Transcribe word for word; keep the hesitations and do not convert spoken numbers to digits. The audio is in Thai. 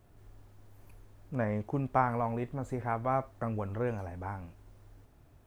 ไหนคุณปางลองลิสต์มาสิครับว่ากังวลเรื่องอะไรบ้าง